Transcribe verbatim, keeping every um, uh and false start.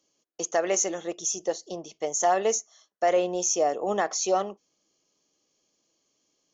Establece los requisitos indispensables para iniciar una acción